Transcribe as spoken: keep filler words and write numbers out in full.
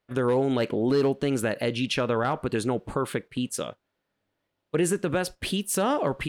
their own like little things that edge each other out, but there's no perfect pizza. But is it the best pizza or pizza?